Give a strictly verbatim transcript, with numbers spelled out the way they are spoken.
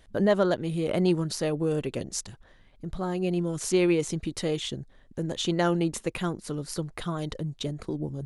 but never let me hear anyone say a word against her, implying any more serious imputation than that she now needs the counsel of some kind and gentle woman.